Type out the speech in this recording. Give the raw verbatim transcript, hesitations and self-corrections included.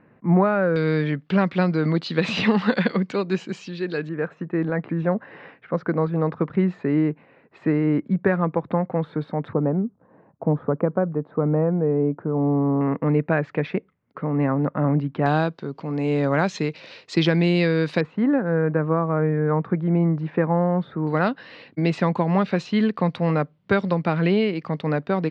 Moi, heu, j'ai plein, plein de motivations autour de ce sujet de la diversité et de l'inclusion. Je pense que dans une entreprise, c'est c'est hyper important qu'on se sente soi-même, qu'on soit capable d'être soi-même et qu'on on n'ait pas à se cacher, qu'on ait un un handicap, heu, qu'on ait voilà, c'est c'est jamais, heu, facile, heu, d'avoir, heu, entre guillemets «une différence» ou voilà, mais c'est encore moins facile quand on a peur d'en parler et quand on a peur